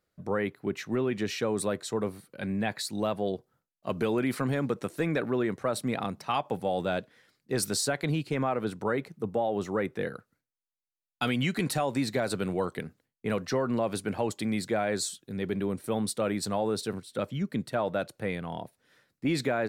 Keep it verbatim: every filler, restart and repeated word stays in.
break, which really just shows like sort of a next level ability from him. But the thing that really impressed me on top of all that is the second he came out of his break, the ball was right there. I mean, you can tell these guys have been working. You know, Jordan Love has been hosting these guys, and they've been doing film studies and all this different stuff. You can tell that's paying off. These guys